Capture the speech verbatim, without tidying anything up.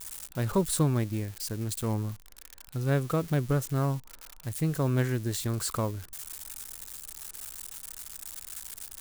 I hope so, my dear, said Mister Omer. As I have got my breath now, I think I'll measure this young scholar.